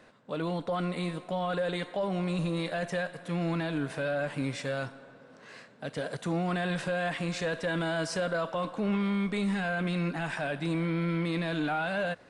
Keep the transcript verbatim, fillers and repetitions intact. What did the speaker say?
ولوطا إذ قال لقومه أتأتون الفاحشة أتأتون الفاحشة ما سبقكم بها من أحد من العالمين